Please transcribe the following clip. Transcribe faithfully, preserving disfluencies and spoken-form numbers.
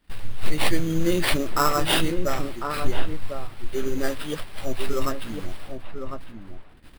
Les cheminées sont arrachées par des pierres et le navire prend feu rapidement.